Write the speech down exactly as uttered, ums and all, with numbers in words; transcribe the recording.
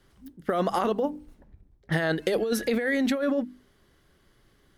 from Audible, and it was a very enjoyable